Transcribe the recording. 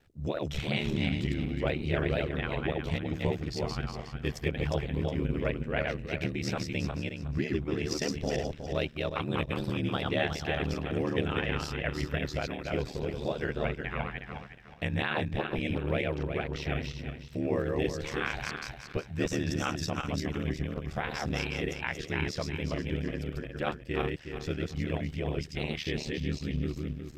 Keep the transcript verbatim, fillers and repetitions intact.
What can you do right here, right now? What can you focus on that's going to help move you in the right direction? It can be something really, really simple, like, yeah, I'm going to clean my desk, I'm going to organize everything so I don't feel so cluttered right now. And that will put me in the right direction for this task. But this is not something you're doing to procrastinate. It's actually something you're doing that's productive so that you don't feel as anxious and you can move